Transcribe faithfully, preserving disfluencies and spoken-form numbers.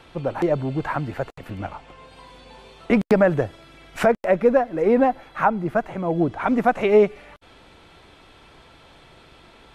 النهارده الحقيقه بوجود حمدي فتحي في الملعب. ايه الجمال ده؟ فجأة كده لقينا حمدي فتحي موجود. حمدي فتحي ايه؟